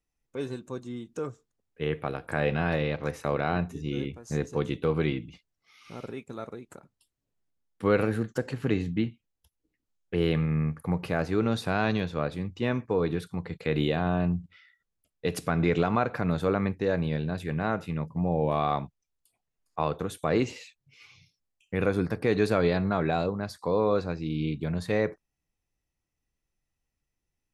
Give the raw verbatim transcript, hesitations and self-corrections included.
Pues el pollito. Para la cadena de restaurantes Pollito de y de pastel. pollito frisbee. La rica, la rica. Pues resulta que frisbee, em, como que hace unos años o hace un tiempo, ellos como que querían expandir la marca no solamente a nivel nacional, sino como a, a otros países. Y resulta que ellos habían hablado unas cosas y yo no sé,